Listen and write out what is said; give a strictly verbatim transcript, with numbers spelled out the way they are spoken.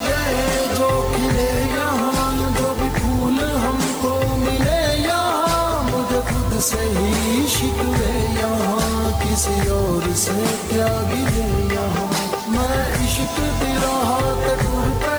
जो खिले यहाँ जो भी फूल हमको मिले यहाँ, मुझे खुद से ही शिकवे यहाँ, किसी और से क्या गिले यहाँ। मैं इश्क तेरा हाथ दूर पे